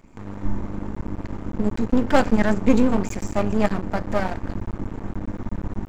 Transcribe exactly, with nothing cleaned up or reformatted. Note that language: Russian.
Мы тут никак не разберемся с Олегом подарком.